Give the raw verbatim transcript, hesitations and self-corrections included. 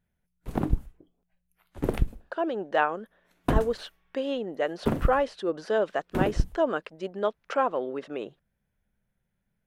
Coming down, I was pained and surprised to observe that my stomach did not travel with me.